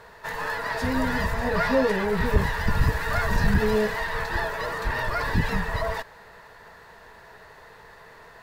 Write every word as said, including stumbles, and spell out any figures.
今天还有车友就直接